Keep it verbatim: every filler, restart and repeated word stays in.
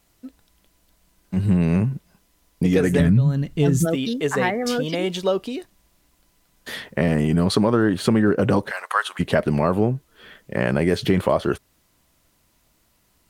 Mm-hmm. Yet again, villain is the is a teenage Loki. And you know, some other some of your adult counterparts would be Captain Marvel, and I guess Jane Foster.